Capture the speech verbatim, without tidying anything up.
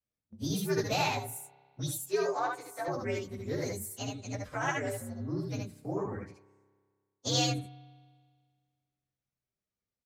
These were the bads. We still ought to celebrate the goods and, and the progress and the movement forward. And